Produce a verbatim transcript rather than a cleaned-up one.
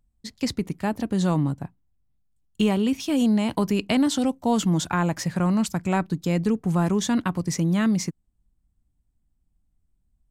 και σπιτικά τραπεζώματα. Η αλήθεια είναι ότι ένα σωρό κόσμος άλλαξε χρόνο στα κλαμπ του κέντρου που βαρούσαν από τις εννιά και μισή